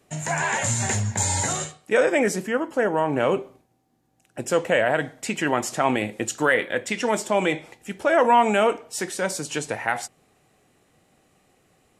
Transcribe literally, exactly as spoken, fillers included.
The other thing is, if you ever play a wrong note, it's okay. I had a teacher once tell me, it's great. A teacher once told me, if you play a wrong note, success is just a half.